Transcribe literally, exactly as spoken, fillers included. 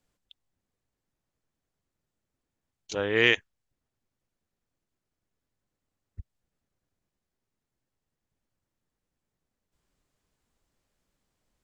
زي ايه؟